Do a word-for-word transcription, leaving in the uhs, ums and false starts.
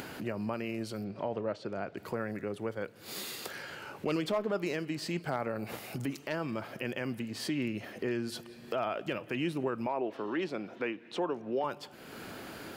you know, monies and all the rest of that, the clearing that goes with it. When we talk about the M V C pattern, the M in M V C is, uh, you know, they use the word model for a reason. They sort of want